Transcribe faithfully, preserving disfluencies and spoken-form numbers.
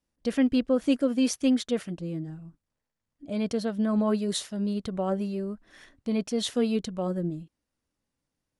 Different people think of these things differently, you know. And it is of no more use for me to bother you than it is for you to bother me.